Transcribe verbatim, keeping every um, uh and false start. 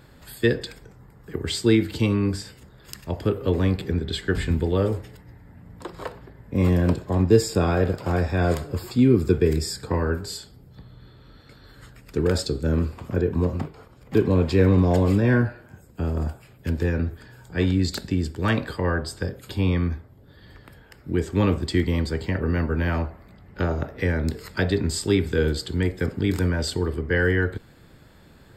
fit. They were Sleeve Kings. I'll put a link in the description below. And on this side, I have a few of the base cards. The rest of them, I didn't want, didn't want to jam them all in there. Uh, and then I used these blank cards that came with one of the two games, I can't remember now. Uh, and I didn't sleeve those to make them, leave them as sort of a barrier.